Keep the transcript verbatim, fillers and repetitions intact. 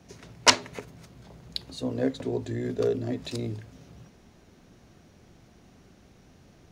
So next we'll do the nineteen.